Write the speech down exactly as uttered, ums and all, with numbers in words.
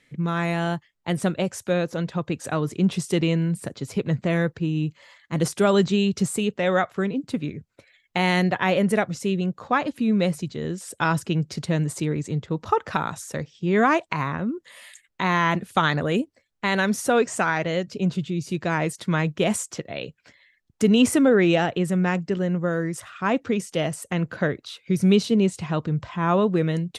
admire, and some experts on topics I was interested in, such as hypnotherapy and astrology, to see if they were up for an interview. And I ended up receiving quite a few messages asking to turn the series into a podcast. So here I am, and finally, and I'm so excited to introduce you guys to my guest today. Denisa Maria is a Magdalene Rose high priestess and coach whose mission is to help empower women